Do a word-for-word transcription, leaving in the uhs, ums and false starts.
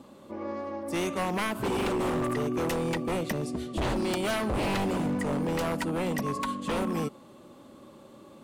Take all my feelings, take away impatience. Show me I'm winning, tell me how to win this. Show me.